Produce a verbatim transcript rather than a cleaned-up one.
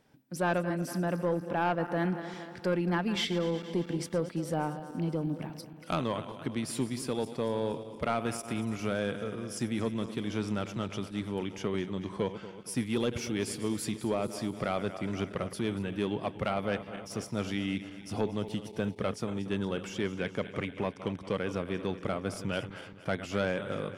Zároveň Smer bol práve ten, ktorý navýšil tie príspevky za nedeľnú prácu. Áno, ako keby súviselo to práve s tým, že si vyhodnotili, že značná časť ich voličov jednoducho si vylepšuje svoju situáciu práve tým, že pracuje v nedeľu a práve sa snaží zhodnotiť ten pracovný deň lepšie vďaka príplatkom, ktoré zaviedol práve Smer. Takže